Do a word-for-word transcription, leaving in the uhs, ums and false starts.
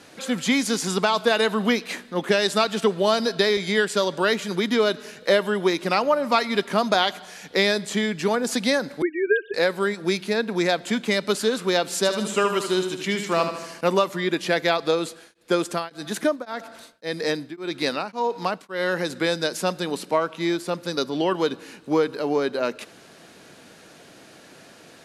Of Jesus is about that every week, okay? It's not just a one day a year celebration. We do it every week. And I want to invite you to come back and to join us again. We do this every weekend. We have two campuses. We have seven services to choose from. And I'd love for you to check out those those times and just come back and, and do it again. I hope my prayer has been that something will spark you, something that the Lord would, would, would, uh,